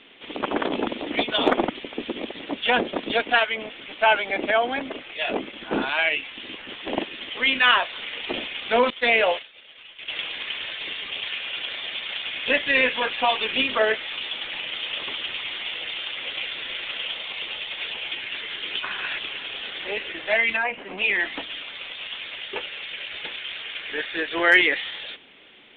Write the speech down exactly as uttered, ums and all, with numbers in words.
Green on. Just, just having, just having a tailwind? Yes. Nice. Three knots. No sails. This is what's called a V-berth. This is very nice in here. This is where you